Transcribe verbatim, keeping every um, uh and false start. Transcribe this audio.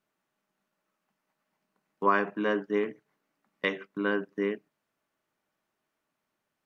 y plus z, x plus z,